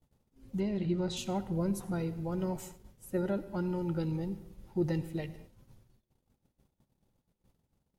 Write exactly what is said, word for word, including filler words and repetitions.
There he was shot once by one of several unknown gunmen, who then fled.